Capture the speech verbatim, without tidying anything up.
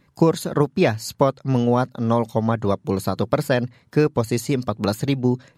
Kurs rupiah spot menguat nol koma dua puluh satu persen ke posisi empat belas ribu